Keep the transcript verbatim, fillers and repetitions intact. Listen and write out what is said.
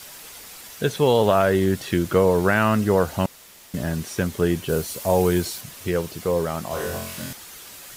This will allow you to go around your home and simply just always be able to go around all your home.